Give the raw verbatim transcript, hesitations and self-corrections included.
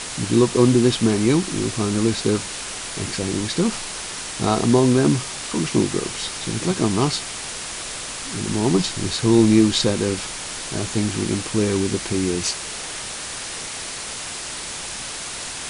If you look under this menu, you'll find a list of exciting stuff, uh, among them functional groups. So if you click on that, in a moment, this whole new set of uh, things we can play with the peers.